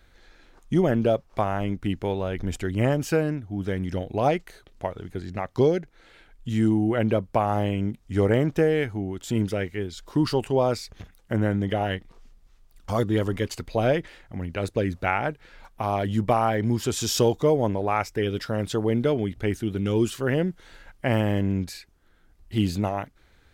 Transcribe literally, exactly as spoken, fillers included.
You end up buying people like Mister Janssen, who then you don't like, partly because he's not good. You end up buying Llorente, who it seems like is crucial to us, and then the guy hardly ever gets to play, and when he does play, he's bad. Uh, you buy Moussa Sissoko on the last day of the transfer window, when we pay through the nose for him, and he's not